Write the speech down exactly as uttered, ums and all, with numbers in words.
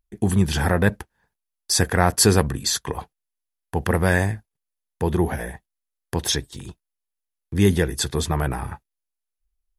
uvnitř hradeb se krátce zablísklo. Poprvé, po druhé, po třetí. Věděli, co to znamená.